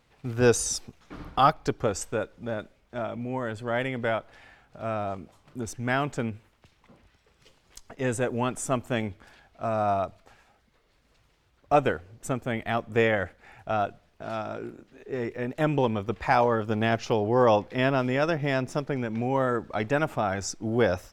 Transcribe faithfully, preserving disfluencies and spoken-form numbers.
this octopus that, that uh, Moore is writing about, um, this mountain, is at once something uh, other, something out there, uh, uh, a, an emblem of the power of the natural world, and on the other hand, something that Moore identifies with,